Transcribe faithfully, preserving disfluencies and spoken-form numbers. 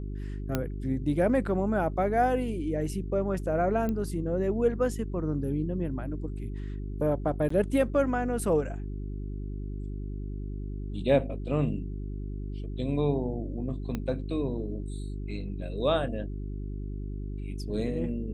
A ver, dígame cómo me va a pagar y, y ahí sí podemos estar hablando. Si no, devuélvase por donde vino mi hermano, porque para perder tiempo, hermano, sobra. Mirá, patrón, yo tengo unos contactos en la aduana que Sí. pueden